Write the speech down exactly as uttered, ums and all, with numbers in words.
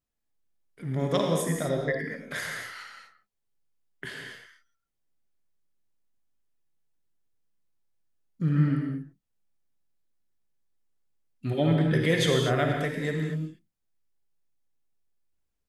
الموضوع بسيط على فكرة. امم. ما هو ما بيتاكلش، هو النعناع بيتاكل يا ابني.